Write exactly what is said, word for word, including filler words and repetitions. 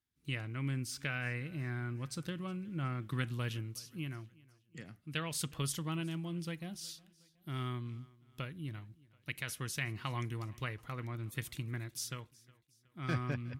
Yeah, No Man's Sky, and what's the third one? Uh, Grid Legends, you know. Yeah. They're all supposed to run on M ones, I guess. Um, but, you know, like Cass was saying, how long do you want to play? Probably more than fifteen minutes, so... Um,